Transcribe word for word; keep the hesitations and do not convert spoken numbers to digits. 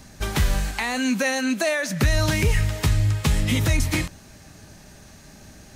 And then there's Billy. He thinks people